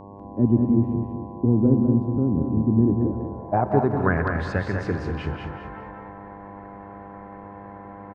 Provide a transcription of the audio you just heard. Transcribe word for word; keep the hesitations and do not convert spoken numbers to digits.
education, or residence permit in Dominica after the grant of second citizenship.